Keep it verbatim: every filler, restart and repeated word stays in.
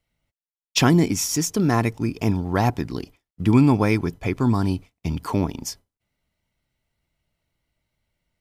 China is systematically and rapidly doing away with paper money and coins.